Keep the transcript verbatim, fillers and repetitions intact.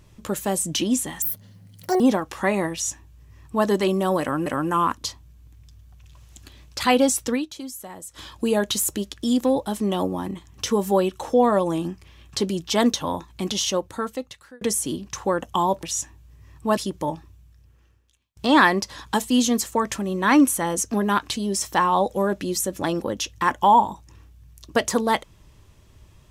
profess Jesus need our prayers, whether they know it or not. Titus three two says, we are to speak evil of no one, to avoid quarreling, to be gentle, and to show perfect courtesy toward all people. And Ephesians four twenty-nine says we're not to use foul or abusive language at all, but to let